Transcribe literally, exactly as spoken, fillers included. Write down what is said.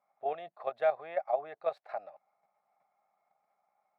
ପୁଣି ଖୋଜା ହୁଏ ଆଉ ଏକ ସ୍ଥାନ।